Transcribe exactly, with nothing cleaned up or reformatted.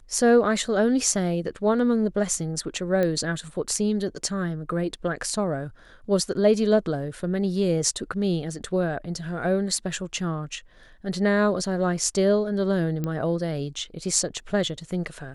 So I shall only say that one among the blessings which arose out of what seemed at the time a great black sorrow was that Lady Ludlow for many years took me, as it were, into her own especial charge, and now, as I lie still and alone in my old age, it is such a pleasure to think of her.